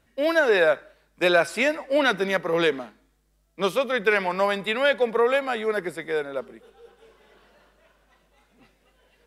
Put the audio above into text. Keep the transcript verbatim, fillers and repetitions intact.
Una de, de las cien, una tenía problemas. Nosotros hoy tenemos noventa y nueve con problemas y una que se queda en el A P R I.